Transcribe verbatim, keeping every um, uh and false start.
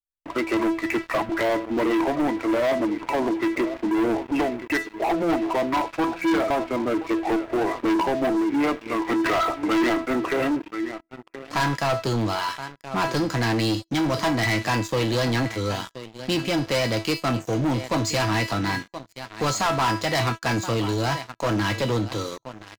ก็จะลงไปเก็บกรรมการมาเลยข้อมูลแล้วมันก็ลงไปเก็บดูลงเก็บข้อมูลก่อนเนาะพ้นเสียก็จะได้จะครบถ้วนในข้อมูลเงียบแล้วก็จะในงานเต็มแข็งในงานท่านกล่าวตื่นว่ามาถึงขณะนี้ยังบ่ท่านได้ให้การช่วยเหลือยังเถื่อมีเพียงแต่ได้เก็บความข้อมูลความเสียหายเท่านั้นกว่าชาวบ้านจะได้รับการช่วยเหลือก็น่าจะโดนเติบ